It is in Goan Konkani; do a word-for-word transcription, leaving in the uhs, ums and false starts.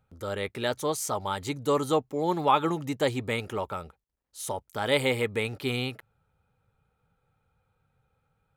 दरेकल्याचो समाजीक दर्जो पळोवन वागणूक दिता ही बँक लोकांक. सोबता रे हें हे बँकेक?